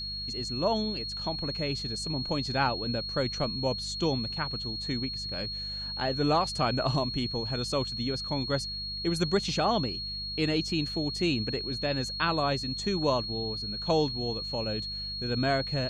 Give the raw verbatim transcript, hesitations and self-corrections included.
is long, it's complicated, as someone pointed out when the pro-Trump mob stormed the Capitol two weeks ago. Uh, the last time that armed people had assaulted the U S Congress, it was the British Army in eighteen fourteen, but it was then as allies in two world wars and the Cold War that followed that America